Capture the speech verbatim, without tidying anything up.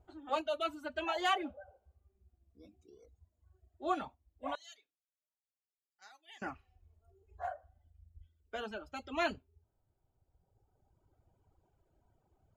¿Cuántos vasos se toma diario? Uno. Uno diario. Ah, bueno. Pero se lo está tomando.